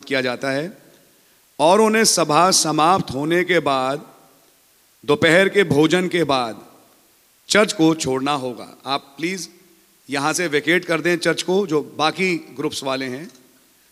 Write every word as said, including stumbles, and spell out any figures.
किया जाता है और उन्हें सभा समाप्त होने के बाद दोपहर के भोजन के बाद चर्च को छोड़ना होगा। आप प्लीज़ यहाँ से वेकेट कर दें चर्च को, जो बाकी ग्रुप्स वाले हैं।